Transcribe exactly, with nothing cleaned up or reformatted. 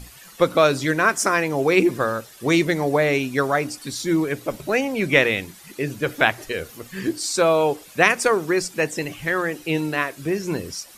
because you're not signing a waiver, waiving away your rights to sue if the plane you get in is defective. So that's a risk that's inherent in that business.